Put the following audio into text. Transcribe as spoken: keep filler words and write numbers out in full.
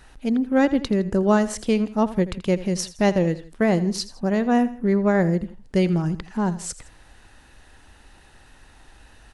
In gratitude, the wise king offered to give his feathered friends whatever reward they might ask.